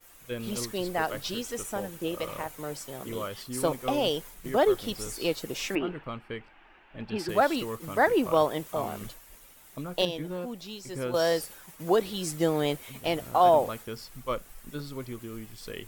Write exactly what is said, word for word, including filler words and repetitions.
then he screamed out, "Jesus, Son of David, uh, have mercy on me." U I. So, so A, Buddy keeps his ear to the street. Under config, and he's very, very well informed. Um, I'm not gonna and do that who Jesus was, what he's doing, and uh, all. I don't like this, but this is what you'll do. You just say